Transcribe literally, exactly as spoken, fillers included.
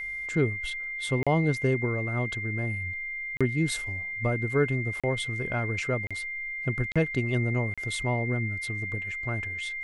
Troops, so long as they were allowed to remain, were useful by diverting the force of the Irish rebels and protecting in the north the small remnants of the British planters.